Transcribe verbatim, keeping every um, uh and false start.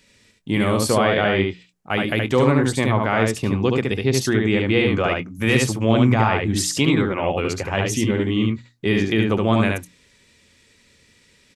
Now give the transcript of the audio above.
You know, so I, I I I don't understand how guys can look at the history of the N B A and be like, this one guy who's skinnier than all those guys, you know what I mean, is is the one that's